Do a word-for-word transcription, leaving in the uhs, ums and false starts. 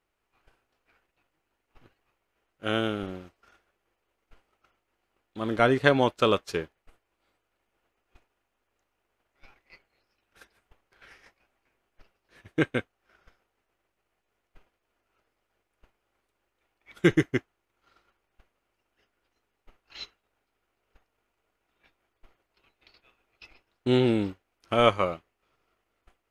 হ্যাঁ, মানে গাড়ি খায় মদ চালাচ্ছে। হুম, হ্যাঁ হ্যাঁ।